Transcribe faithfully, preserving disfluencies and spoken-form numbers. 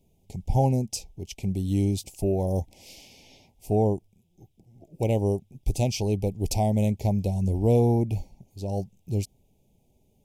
component, which can be used for for whatever potentially, but retirement income down the road. There's all there's